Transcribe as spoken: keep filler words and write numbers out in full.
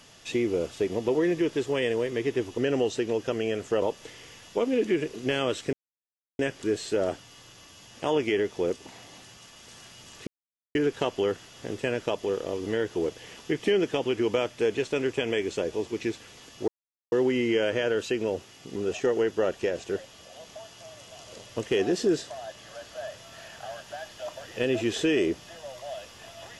receive a signal, but we're going to do it this way anyway, make it difficult. Minimal signal coming in from. What I'm going to do now is connect this uh, alligator clip to the coupler, antenna coupler of the Miracle Whip. We've tuned the coupler to about uh, just under ten megacycles, which is where, where we uh, had our signal from the shortwave broadcaster. Okay, this is, and as you see,